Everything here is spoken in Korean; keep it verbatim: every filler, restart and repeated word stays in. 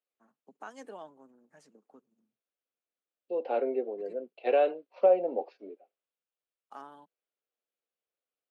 아, 뭐 빵에 들어간 거는 사실 없거든요. 또 다른 게 뭐냐면 계란 프라이는 먹습니다. 아.